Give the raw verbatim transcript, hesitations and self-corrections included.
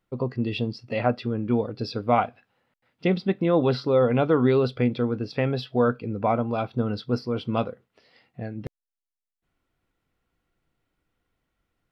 difficult conditions that they had to endure to survive. James McNeill Whistler, another realist painter with his famous work in the bottom left known as Whistler's Mother. And